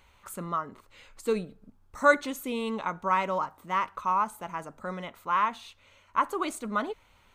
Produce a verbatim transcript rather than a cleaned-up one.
a month. So purchasing a bridle at that cost that has a permanent flash, that's a waste of money.